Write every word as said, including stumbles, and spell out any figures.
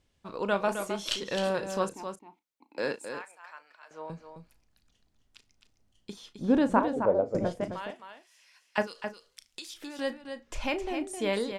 oder was oder ich äh, sowas, sowas äh, sagen kann. Also ich, ich würde sagen, also, also ich würde tendenziell